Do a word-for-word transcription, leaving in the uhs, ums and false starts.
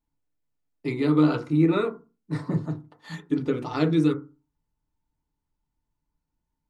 إجابة أخيرة. أنت بتحدد.